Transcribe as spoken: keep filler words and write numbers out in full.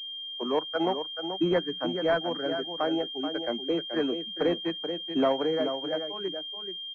Solórzano, Villas de Santiago, Real de España, Cunita Campestre, Los Cipreses, La Obrera, La Obrera,